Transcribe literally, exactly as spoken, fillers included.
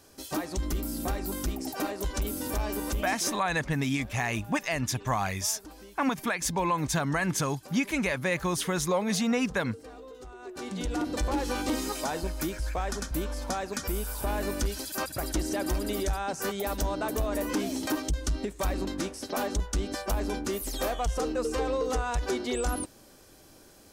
Best lineup in the U K with Enterprise. And with flexible long-term rental, you can get vehicles for as long as you need them. Faz um pix, faz um pix, faz um pix, faz um pix, pra que se agoniar se a moda agora é pix. E faz um pix, faz um pix, faz um pix, leva só teu celular que de lá